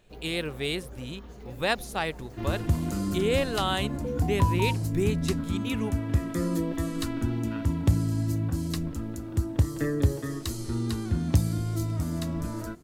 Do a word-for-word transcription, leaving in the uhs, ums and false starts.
Airways दी website उप्पर airline दे rate बेजकीनी रूप